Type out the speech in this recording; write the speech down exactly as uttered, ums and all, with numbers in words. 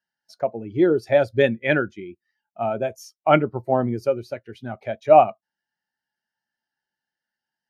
couple of years has been energy. Uh, that's underperforming as other sectors now catch up.